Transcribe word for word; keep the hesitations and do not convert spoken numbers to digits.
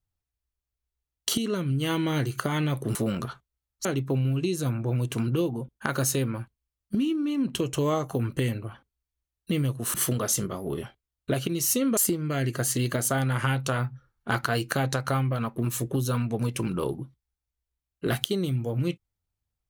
Kila mnyama alikana kumfunga. Alipomuuliza mbwa mwitu mdogo, akasema, mimi mtoto wako mpendwa, nimekufunga simba huyo. Lakini simba simba alikasirika sana, hata akaikata kamba na kumfukuza mbwa mwitu mdogo. Lakini mbwa mwitu